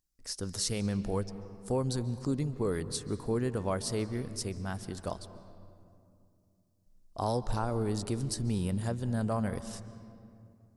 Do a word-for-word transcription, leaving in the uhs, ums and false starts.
Text of the same import forms the concluding words recorded of our Savior in Saint Matthew's Gospel. All power is given to me in heaven and on earth.